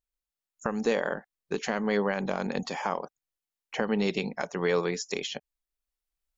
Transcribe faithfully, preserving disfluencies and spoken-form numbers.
From there, the tramway ran down into Howth, terminating at the railway station.